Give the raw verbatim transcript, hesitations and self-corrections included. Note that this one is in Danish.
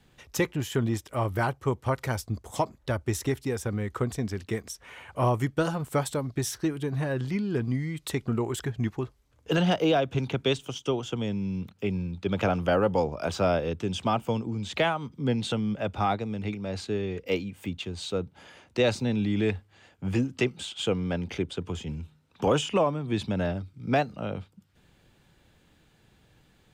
teknisk journalist og vært på podcasten Prompt, der beskæftiger sig med kunstig intelligens. Og vi bad ham først om at beskrive den her lille nye teknologiske nybrud. Den her A I-pen kan bedst forstås som en, en, det, man kalder en wearable. Altså, det er en smartphone uden skærm, men som er pakket med en hel masse A I-features. Så det er sådan en lille hvid dims, som man klipser på sin brystlomme, hvis man er mand.